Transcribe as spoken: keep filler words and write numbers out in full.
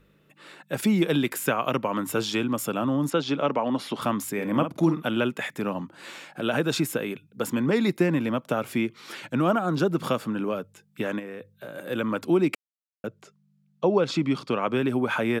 في يقول لك الساعة أربعة منسجل مثلا ونسجل أربعة ونص وخمسة، يعني ما بكون قللت احترام. هلا هيدا شيء سئيل. بس من ميلي تاني اللي ما بتعرفيه إنه أنا عن جد بخاف من الوقت. يعني لما تقولي أول شيء بيخطر عبالي هو حياة